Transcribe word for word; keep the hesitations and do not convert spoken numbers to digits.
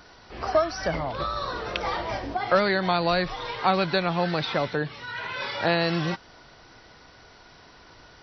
close to home. Earlier in my life, I lived in a homeless shelter, and